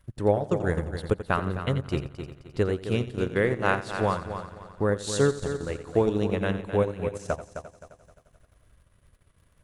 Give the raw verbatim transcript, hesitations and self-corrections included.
through all the rooms, but found them empty, till they came to the very last one, where a serpent lay coiling and uncoiling itself.